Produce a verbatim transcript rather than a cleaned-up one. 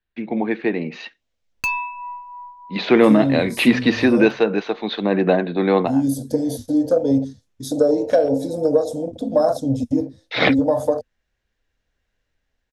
tem como referência. Isso, Leonardo, Sim, eu tinha sim, esquecido aham. dessa, dessa funcionalidade do Leonardo. Isso, tem isso aí também. Isso daí, cara, eu fiz um negócio muito massa um dia. Eu peguei uma foto